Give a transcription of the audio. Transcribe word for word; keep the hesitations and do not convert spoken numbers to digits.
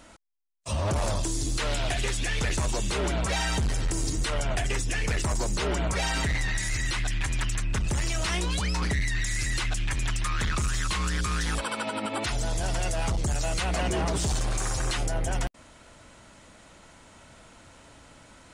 And his name is Baba Booey. And his name is Baba Booey.